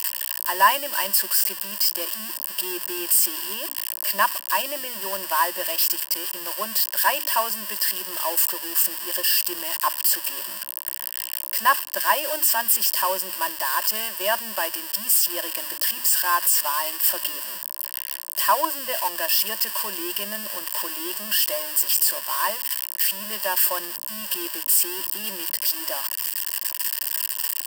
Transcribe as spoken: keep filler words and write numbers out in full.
Allein im Einzugsgebiet der I G B C E knapp eine Million Wahlberechtigte in rund dreitausend Betrieben aufgerufen, ihre Stimme abzugeben. Knapp dreiundzwanzigtausend Mandate werden bei den diesjährigen Betriebsratswahlen vergeben. Tausende engagierte Kolleginnen und Kollegen stellen sich zur Wahl, viele davon I G B C E-Mitglieder.